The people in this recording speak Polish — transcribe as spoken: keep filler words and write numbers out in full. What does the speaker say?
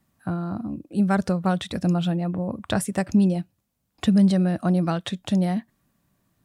i warto walczyć o te marzenia, bo czas i tak minie. Czy będziemy o nie walczyć, czy nie.